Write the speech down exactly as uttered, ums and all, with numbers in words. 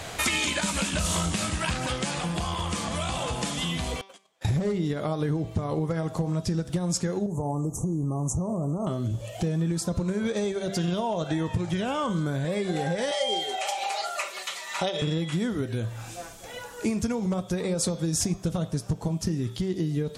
Hej allihopa och välkomna till ett ganska ovanligt Hymans hörna. Det ni lyssnar på nu är ju ett radioprogram. Hej, hej! Herregud. Inte nog med att det är så att vi sitter faktiskt på Kontiki i Göteborg.